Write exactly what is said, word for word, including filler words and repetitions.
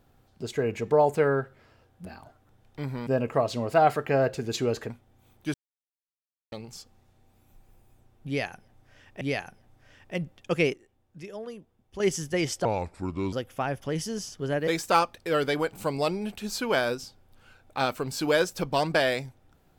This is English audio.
the Strait of Gibraltar, now. Mm-hmm. Then across North Africa to the Suez Canal. Just yeah. Yeah. And, okay, the only places they stopped were those... like five places? Was that it? They stopped, or they went from London to Suez, uh, from Suez to Bombay,